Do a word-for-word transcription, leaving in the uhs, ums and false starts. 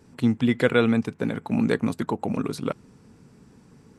que implica realmente tener como un diagnóstico como lo es la